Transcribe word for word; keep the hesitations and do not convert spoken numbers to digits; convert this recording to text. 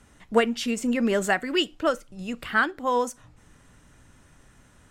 when choosing your meals every week. Plus, you can pause